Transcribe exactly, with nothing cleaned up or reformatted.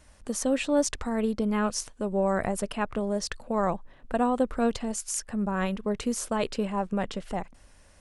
The Socialist Party denounced the war as a capitalist quarrel, but all the protests combined were too slight to have much effect.